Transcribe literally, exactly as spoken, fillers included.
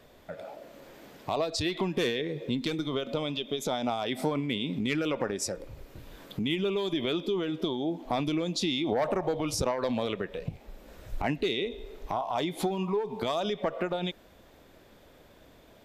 అలా చేయకుంటే ఇంకెందుకు వ్యర్థం అని చెప్పేసి ఆయన ఐఫోన్ని నీళ్లలో పడేశాడు. నీళ్లలో అది వెళ్తూ వెళ్తూ అందులోంచి వాటర్ బబుల్స్ రావడం మొదలుపెట్టాయి. అంటే ఆ ఐఫోన్లో గాలి పట్టడానికి